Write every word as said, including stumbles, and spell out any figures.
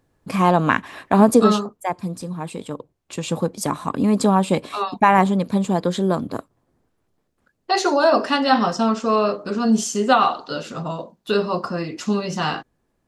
开了嘛，然后这个时候嗯再喷精华水就就是会比较好，因为精华水一嗯。般来说你喷出来都是冷的。但是我有看见好像说，比如说你洗澡的时候，最后可以冲一下，